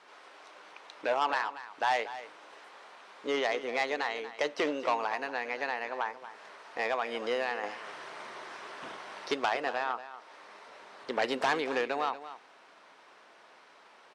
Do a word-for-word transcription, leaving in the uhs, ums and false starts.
Được không nào? Đây. Như vậy thì ngay chỗ này, cái chân còn lại nó là ngay chỗ này nè các bạn. Nè các bạn nhìn như thế này nè. chín mươi bảy nè phải không? chín mươi bảy, chín mươi tám gì cũng được đúng không?